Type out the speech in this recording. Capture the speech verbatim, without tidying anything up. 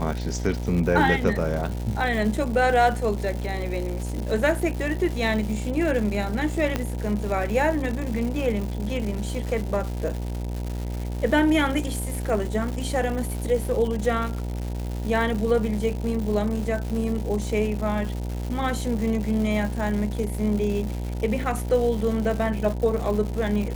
maaşı, sırtını devlete Aynen. daya. Aynen, çok daha rahat olacak yani benim için. Özel sektörü de yani düşünüyorum bir yandan, şöyle bir sıkıntı var. Yarın öbür gün diyelim ki girdiğim şirket battı. E ben bir anda işsiz kalacağım. İş arama stresi olacak. Yani bulabilecek miyim, bulamayacak mıyım? O şey var. Maaşım günü gününe yatar mı? Kesin değil. E bir hasta olduğumda ben rapor alıp hani